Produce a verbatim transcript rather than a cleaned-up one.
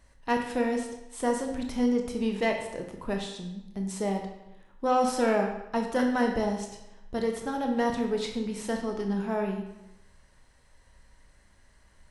At first, Sazen pretended to be vexed at the question, and said, "Well, sir, I've done my best, but it's not a matter which can be settled in a hurry."